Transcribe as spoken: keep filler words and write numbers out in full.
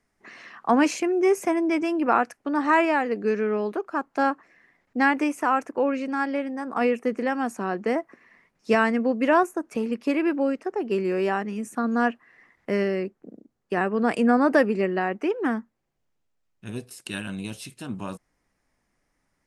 Ama şimdi senin dediğin gibi artık bunu her yerde görür olduk. Hatta neredeyse artık orijinallerinden ayırt edilemez halde. Yani bu biraz da tehlikeli bir boyuta da geliyor. Yani insanlar e, yani buna inanabilirler, değil mi? Evet, ger- yani gerçekten bazı